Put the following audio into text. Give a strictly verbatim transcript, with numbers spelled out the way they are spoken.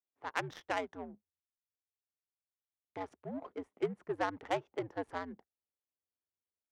Veranstaltung. Das Buch ist insgesamt recht interessant.